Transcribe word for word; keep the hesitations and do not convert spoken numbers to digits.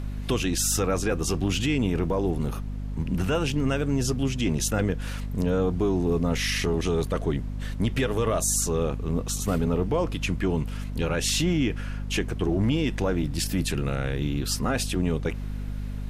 тоже из разряда заблуждений рыболовных. Да даже, наверное, не заблуждений. С нами был наш уже такой не первый раз с нами на рыбалке чемпион России, человек, который умеет ловить действительно, и снасти у него такие.